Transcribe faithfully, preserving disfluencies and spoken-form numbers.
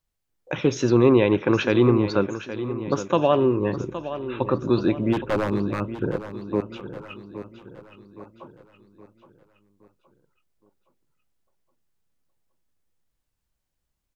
آخر سيزونين يعني كانوا شايلين المسلسل. بس طبعا يعني فقد جزء كبير طبعا من بعد سنوات.